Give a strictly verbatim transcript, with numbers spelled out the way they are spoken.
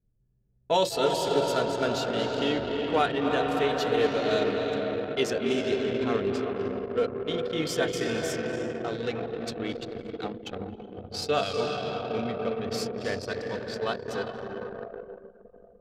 Also, just a good time to mention E Q. Quite an in-depth feature here, but um, is immediately apparent. But E Q settings are linked to each amp channel. So, when we've got this J S X model selected,